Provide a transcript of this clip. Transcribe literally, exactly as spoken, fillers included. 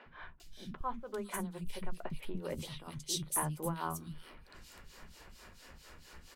possibly kind of pick up a few additional seats as well.